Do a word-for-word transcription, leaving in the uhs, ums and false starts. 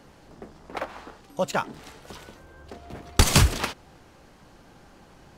こっちか。